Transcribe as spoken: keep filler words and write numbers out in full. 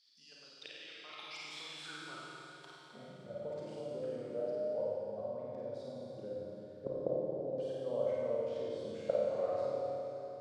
E a matéria para a construção do ser humano. A construção da realidade pode, há uma interação muito grande. Como se nós, nós somos estado raso,